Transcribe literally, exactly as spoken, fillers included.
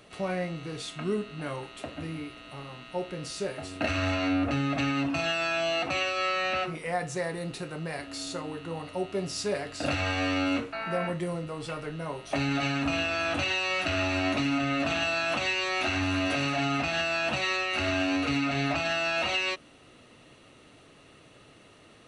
playing this root note, the um, open sixth. He adds that into the mix, so we're going open six, then we're doing those other notes.